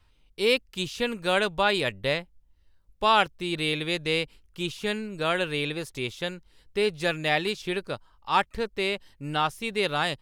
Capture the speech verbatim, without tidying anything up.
एह् किशनगढ़ ब्हाई अड्डे, भारती रेलवे दे किशनगढ़ रेलवे स्टेशन ते जरनैली सिड़क अट्ठ ते नास्सी दे राहें